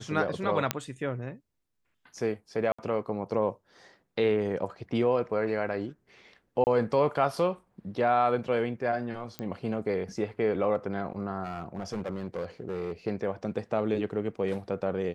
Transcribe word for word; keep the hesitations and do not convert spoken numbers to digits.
Es una, es una buena posición, ¿eh? Sí, sería otro, como otro eh, objetivo de poder llegar ahí. O en todo caso, ya dentro de veinte años, me imagino que si es que logra tener una, un asentamiento de, de gente bastante estable, yo creo que podríamos tratar de